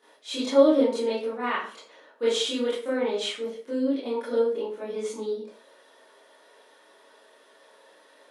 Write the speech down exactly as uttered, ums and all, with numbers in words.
She told him to make a raft, which she would furnish with food and clothing for his need.